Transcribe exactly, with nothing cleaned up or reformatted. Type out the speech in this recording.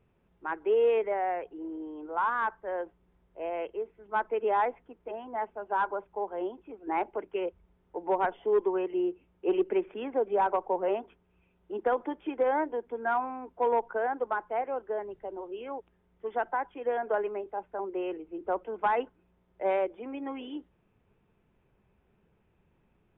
madeira, em latas, é, esses materiais que tem nessas águas correntes, né? Porque o borrachudo, ele, ele precisa de água corrente. Então, tu tirando, tu não colocando matéria orgânica no rio, tu já está tirando a alimentação deles. Então, tu vai é, diminuir